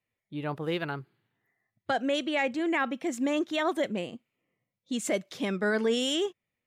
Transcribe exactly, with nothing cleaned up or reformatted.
You don't believe in him. But maybe I do now because Mank yelled at me. He said, Kimberly,